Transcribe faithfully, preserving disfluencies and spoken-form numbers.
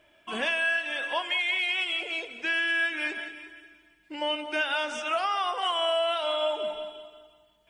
امید مونده از راه